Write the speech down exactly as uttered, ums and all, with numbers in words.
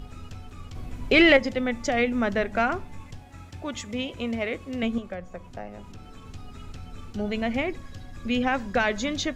Illegitimate child mother का कुछ भी इनहेरिट नहीं कर सकता है। Moving ahead, we have guardianship